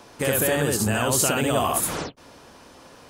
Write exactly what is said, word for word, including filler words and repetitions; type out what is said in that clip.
F M is now signing off.